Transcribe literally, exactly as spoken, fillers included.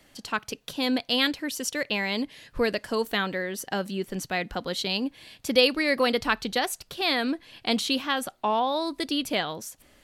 to talk to Kim and her sister Erin, who are the co-founders of Youth Inspired Publishing. Today we are going to talk to just Kim, and she has all the details.